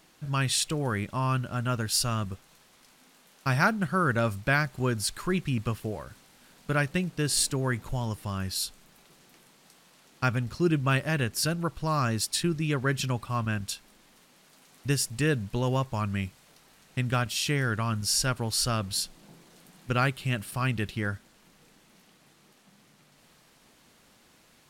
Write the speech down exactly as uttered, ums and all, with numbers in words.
my story on another sub. I hadn't heard of Backwoods Creepy before, but I think this story qualifies. I've included my edits and replies to the original comment. This did blow up on me, and got shared on several subs, but I can't find it here.